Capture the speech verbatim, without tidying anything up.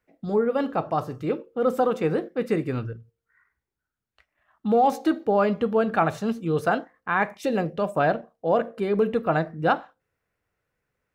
മുഴുവൻ കപ്പാസിറ്റിയും റിസർവ് ചെയ്ത് വെച്ചിരിക്കുന്നത്. Most point two point connections use an actual length of wire or cable to connect the